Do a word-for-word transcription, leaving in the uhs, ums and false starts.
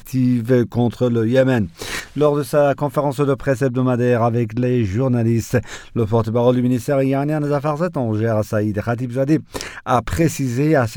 active contre le Yémen. Lors de sa conférence de presse hebdomadaire avec les journalistes, le porte-parole du ministère iranien des Affaires étrangères, Saïd Khatibzadeh, a précisé à